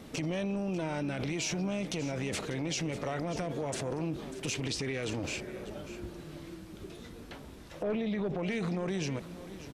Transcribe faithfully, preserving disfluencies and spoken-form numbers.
προκειμένου να αναλύσουμε και να διευκρινίσουμε πράγματα που αφορούν τους πληστηριασμούς. Όλοι λίγο πολύ γνωρίζουμε